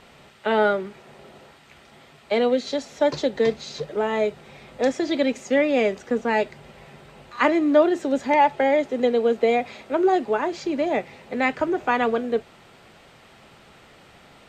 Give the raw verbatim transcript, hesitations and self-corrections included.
Um, and it was just such a good, sh like, it was such a good experience, because, like, I didn't notice it was her at first, and then it was there, and I'm like, why is she there? And I come to find out one of the